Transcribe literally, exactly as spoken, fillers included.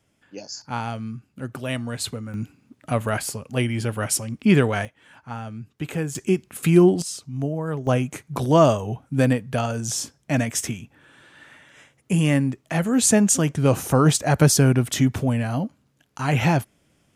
Yes. Um, or glamorous women of wrestling, ladies of wrestling, either way, um, because it feels more like Glow than it does N X T. And ever since like the first episode of two point oh, I have